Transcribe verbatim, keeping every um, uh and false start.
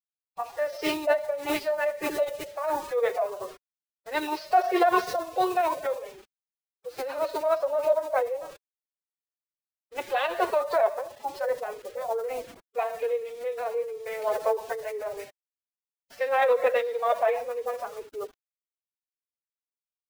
Am testing आहे, condition आहे, पिल्लाची काय उपयोग आहे चालू करून? म्हणजे नुसता सिलेबस संपवून काय उपयोग नाही. सिलेबस तुम्हाला समजला पण पाहिजे ना. म्हणजे प्लॅन तर करतोय आपण, खूप सारे प्लॅन करतोय, ऑलरेडी प्लॅन केले, निम्मे झाले, निम्मे वर्कआउट पण नाही झाले. ते नाही डोक्यात आहे, मी तुम्हाला प्राईज मध्ये पण सांगितलं.